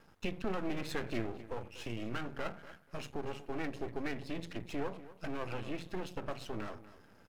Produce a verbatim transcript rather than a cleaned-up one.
títol administratiu o, si manca, els corresponents documents d'inscripció en els registres de personal.